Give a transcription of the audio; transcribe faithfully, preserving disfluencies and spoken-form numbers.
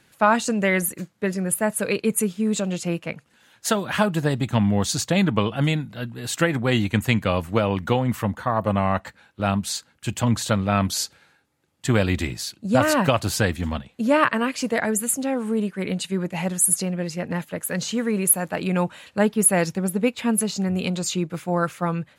fashion, there's building the set. So it's a huge undertaking. So how do they become more sustainable? I mean, uh, straight away you can think of, well, going from carbon arc lamps to tungsten lamps to L E Ds. Yeah. That's got to save you money. Yeah, and actually there, I was listening to a really great interview with the head of sustainability at Netflix, and she really said that, you know, like you said, there was the big transition in the industry before from